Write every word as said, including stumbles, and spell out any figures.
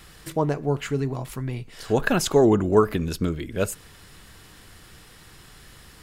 one that works really well for me. So what kind of score would work in this movie? That's